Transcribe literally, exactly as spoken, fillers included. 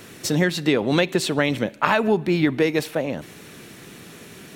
And here's the deal. We'll make this arrangement. I will be your biggest fan.